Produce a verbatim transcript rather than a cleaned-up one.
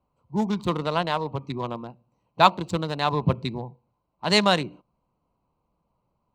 Google சொல்கிறதெல்லாம் ஞாபகப்படுத்திக்குவோம், நம்ம doctor சொன்னதை ஞாபகப்படுத்திக்குவோம். அதே மாதிரி